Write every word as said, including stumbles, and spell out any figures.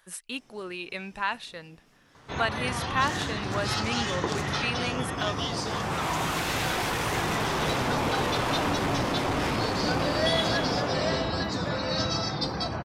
was equally impassioned, but his passion was mingled with feelings of